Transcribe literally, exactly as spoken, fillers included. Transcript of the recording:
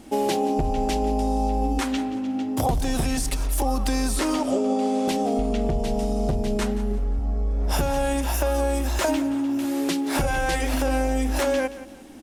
Prends tes risques, faut des euros. Hey, hey, hey.